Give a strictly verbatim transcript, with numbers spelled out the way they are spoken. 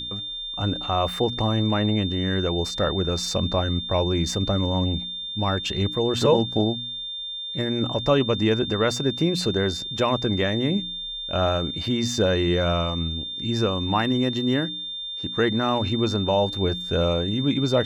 a uh, full-time mining engineer that will start with us sometime, probably sometime along March, April or so. Cool. And I'll tell you about the other, the rest of the team. So there's Jonathan Gagné. Um, he's a um, he's a mining engineer. He, right now, he was involved with. Uh, he, he was actually.